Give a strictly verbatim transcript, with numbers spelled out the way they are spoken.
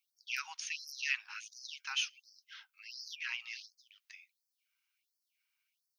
jagotzen ziren azkitasunei gainera dute.